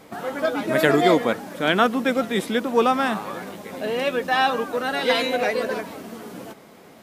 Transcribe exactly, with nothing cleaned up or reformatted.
मैं चढ़ू के ऊपर चढ़ना तू, देखो तो इसलिए तो बोला मैं। अरे बेटा रुको ना रे, लाइन में लाइन में